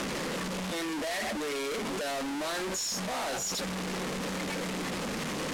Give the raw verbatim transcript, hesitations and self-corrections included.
In that way, the months passed.